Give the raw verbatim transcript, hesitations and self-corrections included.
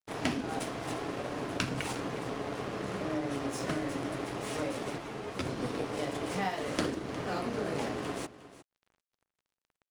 Wait, it had it.